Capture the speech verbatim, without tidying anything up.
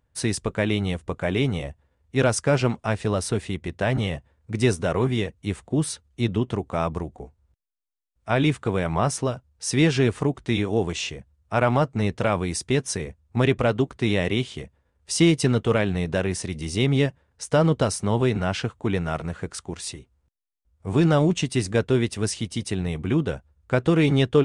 из поколения в поколение и расскажем о философии питания, где здоровье и вкус идут рука об руку. Оливковое масло, свежие фрукты и овощи, ароматные травы и специи, морепродукты и орехи – все эти натуральные дары Средиземья станут основой наших кулинарных экскурсий. Вы научитесь готовить восхитительные блюда, которые не только